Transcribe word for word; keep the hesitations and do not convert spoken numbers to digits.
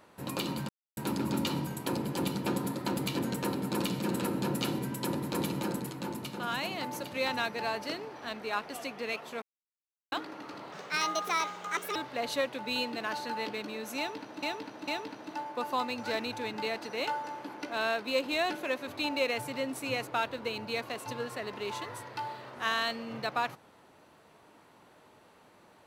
Hi, I'm Supriya Nagarajan. I'm the Artistic Director of and it's our absolute pleasure to be in the National Railway Museum performing Journey to India today. Uh, we are here for a fifteen day residency as part of the India Festival celebrations, and apart